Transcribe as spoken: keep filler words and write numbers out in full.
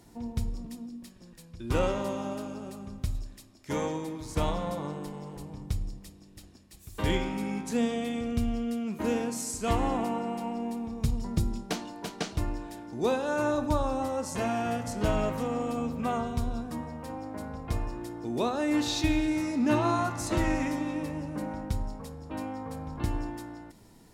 Love goes on, feeding this song. Where was that love of mine? Why is she not here?